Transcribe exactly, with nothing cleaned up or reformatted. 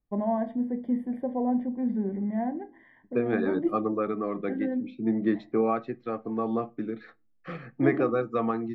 Bana o ağaç mesela kesilse falan çok üzülürüm yani. Ee, Değil mi? Böyle Evet, bir, anıların orada, evet. geçmişinin geçtiği o ağaç etrafında Allah bilir ne kadar zaman